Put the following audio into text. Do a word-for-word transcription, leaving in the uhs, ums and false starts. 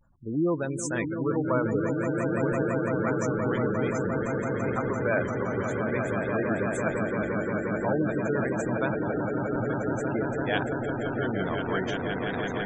The wheel then sank little by little, and the great basin the upper bed, which the masons labored in setting, always exerting some benefit, gas, during the operation.